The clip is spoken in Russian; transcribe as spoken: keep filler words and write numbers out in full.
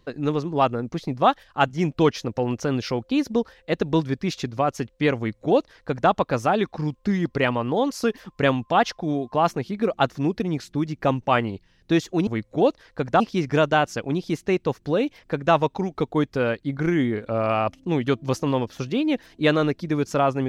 ну, ладно, пусть не два, один точно полноценный шоу-кейс был, это был две тысячи двадцать первый год, когда показали крутые прям анонсы, прям пачку классных игр от внутренних студий компаний. То есть у них год, когда у них есть градация, у них есть state of play, когда вокруг какой-то игры, э, ну, идет в основном обсуждение, и она накидывается разными